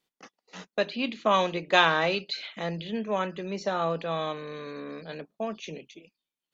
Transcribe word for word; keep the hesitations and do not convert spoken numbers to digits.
But he'd found a guide and didn't want to miss out on an opportunity.